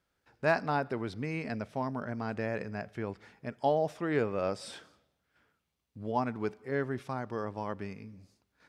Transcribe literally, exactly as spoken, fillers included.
That night there was me and the farmer and my dad in that field, and all three of us wanted with every fiber of our being